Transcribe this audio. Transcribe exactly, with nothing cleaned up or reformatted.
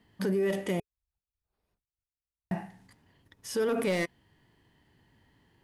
molto divertente, solo che